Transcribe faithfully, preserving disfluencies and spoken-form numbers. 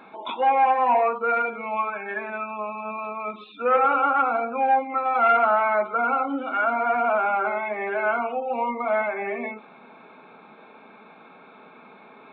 قال الإنسان ما لها يومئذ